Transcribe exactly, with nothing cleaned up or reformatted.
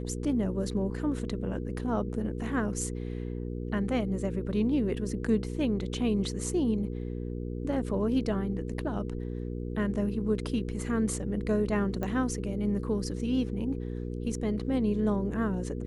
Perhaps dinner was more comfortable at the club than at the house, and then, as everybody knew, it was a good thing to change the scene. Therefore he dined at the club, and though he would keep his hansom and go down to the house again in the course of the evening, he spent many long hours at the